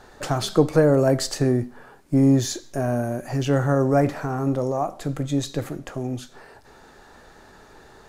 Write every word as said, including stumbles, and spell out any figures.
A classical player likes to use uh, his or her right hand a lot to produce different tones.